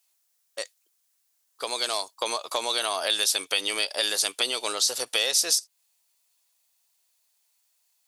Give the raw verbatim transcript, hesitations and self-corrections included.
Eh, ¿Cómo que no? ¿Cómo, cómo que no? El desempeño, me- el desempeño con los F P S